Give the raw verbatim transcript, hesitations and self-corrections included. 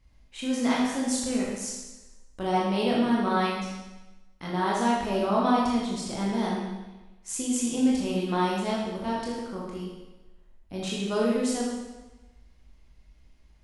She was in excellent spirits, but I had made up my mind, and as I paid all my attentions to M M, Cece imitated my example without difficulty, and she devoted herself